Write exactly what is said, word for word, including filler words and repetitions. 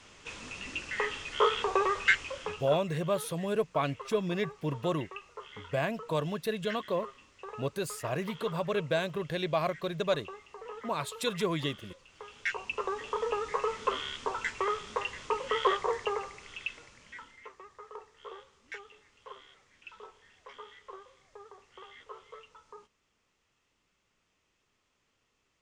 ବନ୍ଦ ହେବା ସମୟର ପାଞ୍ଚ ମିନିଟ୍ ପୂର୍ବରୁ ବ୍ୟାଙ୍କ କର୍ମଚାରୀ ଜଣକ ମୋତେ ଶାରୀରିକ ଭାବରେ ବ୍ୟାଙ୍କରୁ ଠେଲି ବାହାର କରିଦେବାରେ ମୁଁ ଆଶ୍ଚର୍ଯ୍ୟ ହୋଇଯାଇଥିଲି।